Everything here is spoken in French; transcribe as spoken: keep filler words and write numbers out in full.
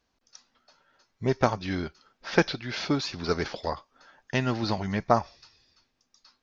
Mais pardieu, faites du feu si vous avez froid, et ne vous enrhumez pas.